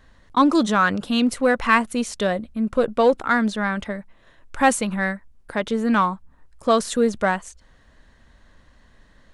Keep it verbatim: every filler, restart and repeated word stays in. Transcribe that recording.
Uncle John came to where Patsy stood and put both arms around her, pressing her, crutches and all, close to his breast.